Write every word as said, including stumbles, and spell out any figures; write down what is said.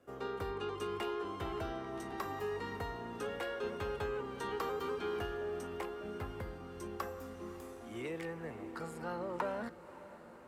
Yerinin kızgalda